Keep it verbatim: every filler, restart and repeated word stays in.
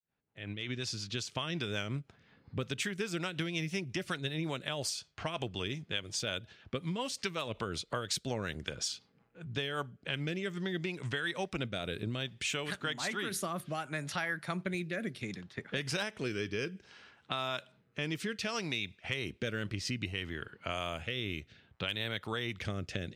And maybe this is just fine to them. But the truth is they're not doing anything different than anyone else, probably. They haven't said. But most developers are exploring this. They're and many of them are being very open about it. In my show with Greg Street, Microsoft bought an entire company dedicated to it. Exactly, they did. Uh, and if you're telling me, hey, better N P C behavior, uh, hey, dynamic raid content